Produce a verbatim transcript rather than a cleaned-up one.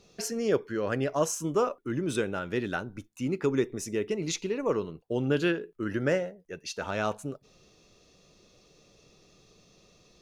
tersini yapıyor. Hani aslında ölüm üzerinden verilen, bittiğini kabul etmesi gereken ilişkileri var onun. Onları ölüme ya da işte hayatın